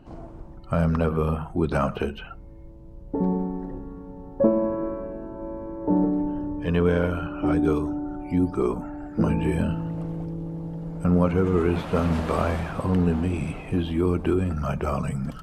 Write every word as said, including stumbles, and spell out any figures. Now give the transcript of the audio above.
I am never without it. Anywhere I go, you go, my dear, and whatever is done by only me is your doing, my darling.